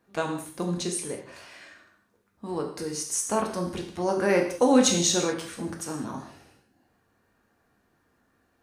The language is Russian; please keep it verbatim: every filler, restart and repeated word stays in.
там в том числе. Вот, то есть старт, он предполагает очень широкий функционал.